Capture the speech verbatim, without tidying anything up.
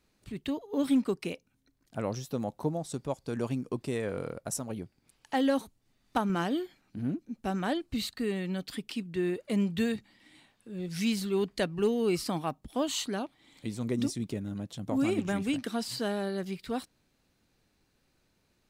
plutôt au rink hockey. Alors justement, comment se porte le rink hockey euh, à Saint-Brieuc? Alors, pas mal, mmh. pas mal, puisque notre équipe de N deux euh, vise le haut de tableau et s'en rapproche là. Et ils ont gagné Donc, ce week-end, un match important. Oui, avec ben oui, grâce à la victoire